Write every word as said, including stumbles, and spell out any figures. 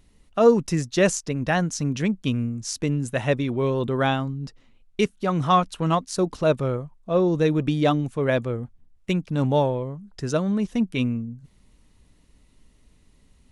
Oh, 'tis jesting, dancing, drinking, spins the heavy world around. If young hearts were not so clever, oh, they would be young forever. Think no more, 'tis only thinking.